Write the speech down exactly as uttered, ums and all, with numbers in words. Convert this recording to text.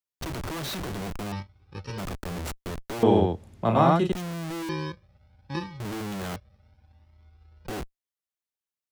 ちょっと詳しいこと僕はやってなかったんですけど、まあ、マーケティング